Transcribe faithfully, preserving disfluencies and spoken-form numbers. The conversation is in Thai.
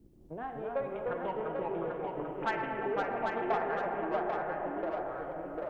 หน้านี้ก็มีทำตัวทำตัวใครใครใครก่อน